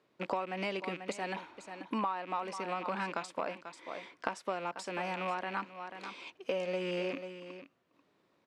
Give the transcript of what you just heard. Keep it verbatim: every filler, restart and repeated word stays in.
kolme nelikymppisen maailma oli silloin, kun hän kasvoi, kasvoi lapsena ja nuorena. Eli